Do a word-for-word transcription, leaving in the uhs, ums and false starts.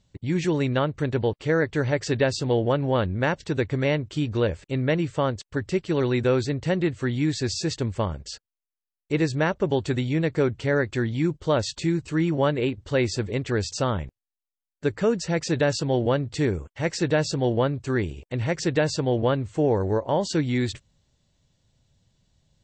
usually nonprintable character hexadecimal one one mapped to the command key glyph in many fonts, particularly those intended for use as system fonts. It is mappable to the Unicode character U plus two three one eight place of interest sign. The codes hexadecimal one two, hexadecimal one three, and hexadecimal one four were also used